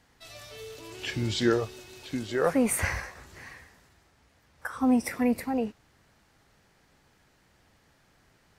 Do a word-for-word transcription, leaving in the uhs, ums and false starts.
Two zero two zero. Please call me twenty twenty.